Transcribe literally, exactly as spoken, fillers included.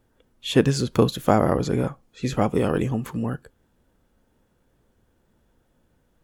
Shit, this was posted five hours ago. She's probably already home from work.